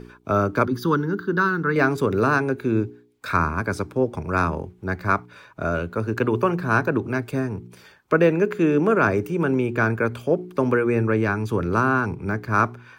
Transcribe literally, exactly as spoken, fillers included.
กับอีกส่วนหนึ่งก็คือด้านระยางส่วนล่างก็คือขากับสะโพกของเรานะครับก็คือกระดูกต้นขากระดูกหน้าแข้งประเด็นก็คือเมื่อไหร่ที่มันมีการกระทบตรงบริเวณระยางส่วนล่างนะครับ